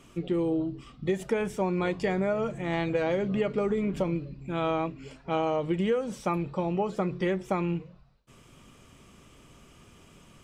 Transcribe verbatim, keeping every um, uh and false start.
to discuss on my channel, and I will be uploading some uh, uh, videos, some combos, some tips, some